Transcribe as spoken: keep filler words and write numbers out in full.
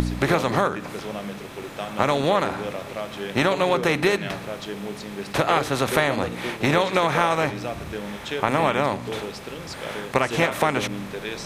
because I'm hurt. I don't want to. You don't know what they did to us as a family. You don't know how they... I know I don't. But I can't find a...